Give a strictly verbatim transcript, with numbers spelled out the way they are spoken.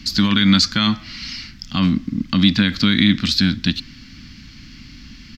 festivaly dneska a, a víte, jak to je i prostě teď